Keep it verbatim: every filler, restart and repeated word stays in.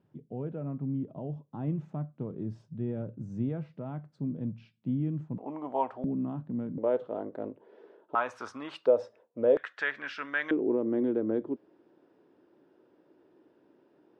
die Euteranatomie auch ein Faktor ist, der sehr stark zum Entstehen von ungewollt hohen Nachgemelden beitragen kann, heißt es nicht, dass melktechnische Mängel oder Mängel der Melkroutine